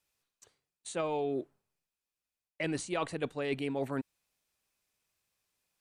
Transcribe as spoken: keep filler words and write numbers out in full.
So, and the Seahawks had to play a game over in